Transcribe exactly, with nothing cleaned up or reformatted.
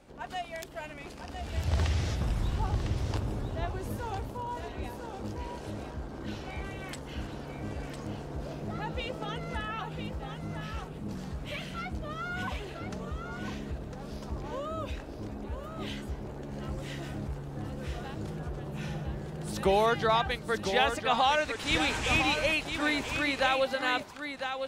I bet you're in front of me. I bet you're in front of me. Oh, that was so fun. That was so fun. Happy fun foul. Happy fun foul. Hit my ball. Hit my ball. Score dropping for Score Jessica Hodder, the Kiwi, eighty-eight three three. That was an F three. That was